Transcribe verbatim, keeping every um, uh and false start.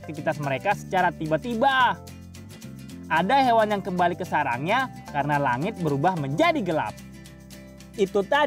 aktivitas mereka secara tiba-tiba. Ada hewan yang kembali ke sarangnya karena langit berubah menjadi gelap. Itu tadi